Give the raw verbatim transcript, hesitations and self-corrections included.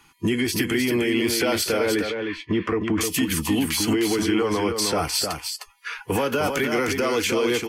Негостеприимные леса старались не пропустить вглубь своего зеленого царства. Вода преграждала человеку